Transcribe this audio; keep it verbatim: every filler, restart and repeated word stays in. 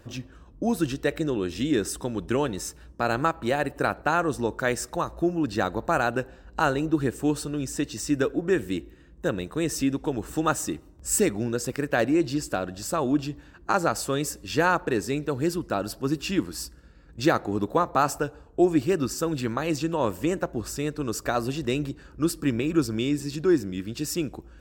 Uso de tecnologias como drones para mapear e tratar os locais com acúmulo de água parada, além do reforço no inseticida U B V, também conhecido como fumacê. Segundo a Secretaria de Estado de Saúde, as ações já apresentam resultados positivos. De acordo com a pasta, houve redução de mais de noventa por cento nos casos de dengue nos primeiros meses de dois mil e vinte e cinco,